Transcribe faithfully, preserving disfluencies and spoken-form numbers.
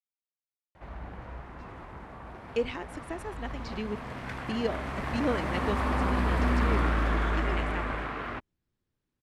It had success has nothing to do with feel, a feeling that feels something you need to do. Give an example.